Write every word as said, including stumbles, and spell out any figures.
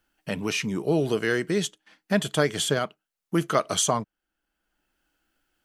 and wishing you all the very best. And to take us out, we've got a song